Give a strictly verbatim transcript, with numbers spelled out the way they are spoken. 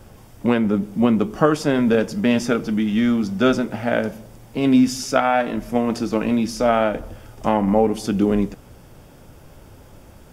when the when the person that's being set up to be used doesn't have any side influences or any side um, motives to do anything.